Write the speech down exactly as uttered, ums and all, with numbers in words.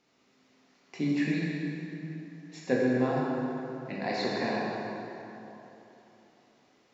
T three Sterimar and Isocal